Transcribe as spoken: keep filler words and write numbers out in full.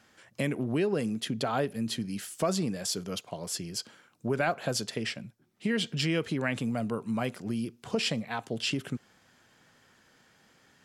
and willing to dive into the fuzziness of those policies without hesitation. Here's G O P ranking member Mike Lee pushing Apple chief